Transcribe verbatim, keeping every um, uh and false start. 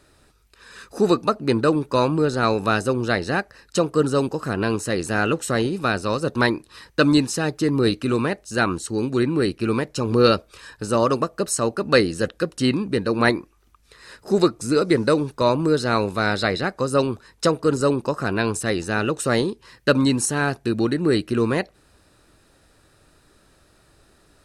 Khu vực Bắc Biển Đông có mưa rào và dông rải rác, trong cơn dông có khả năng xảy ra lốc xoáy và gió giật mạnh, tầm nhìn xa trên mười ki lô mét, giảm xuống bốn đến mười ki lô mét trong mưa, gió Đông Bắc cấp sáu, cấp bảy, giật cấp chín, biển động mạnh. Khu vực giữa Biển Đông có mưa rào và rải rác có dông, trong cơn dông có khả năng xảy ra lốc xoáy, tầm nhìn xa từ bốn đến mười ki lô mét.